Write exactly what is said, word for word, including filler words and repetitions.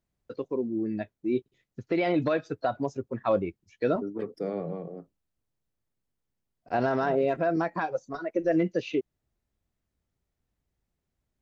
تخرج وانك ايه تستري يعني الفايبس بتاعت مصر تكون حواليك، مش كده؟ بالظبط، اه اه انا مع اه. يعني فاهم معاك حق، بس معنى كده ان انت الشيء